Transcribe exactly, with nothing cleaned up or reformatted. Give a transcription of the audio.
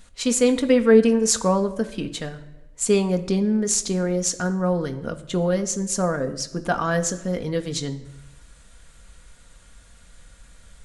She seemed to be reading the scroll of the future, seeing a dim, mysterious unrolling of joys and sorrows with the eyes of her inner vision.